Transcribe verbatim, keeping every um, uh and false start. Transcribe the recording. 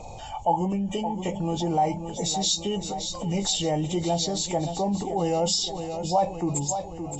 Augmenting technology like assistive mixed reality glasses can prompt wearers what to do.